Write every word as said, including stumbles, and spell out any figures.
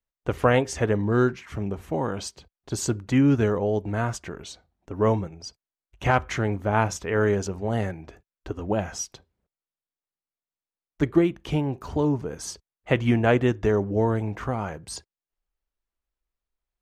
The Franks had emerged from the forest to subdue their old masters, the Romans, capturing vast areas of land to the west. The great king Clovis had united their warring tribes.